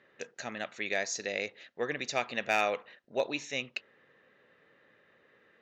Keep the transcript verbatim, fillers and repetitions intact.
coming up for you guys today. We're going to be talking about what we think